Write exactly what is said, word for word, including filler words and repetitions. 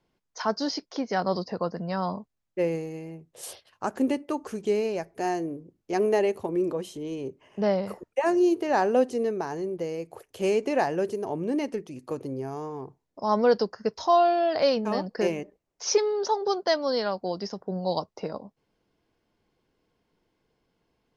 자주 시키지 않아도 되거든요. 네. 아 근데 또 그게 약간 양날의 검인 것이 네. 고양이들 알러지는 많은데 고 개들 알러지는 없는 애들도 있거든요. 어 아무래도 그게 털에 있는 그쵸? 그 예. 침 성분 때문이라고 어디서 본 것 같아요.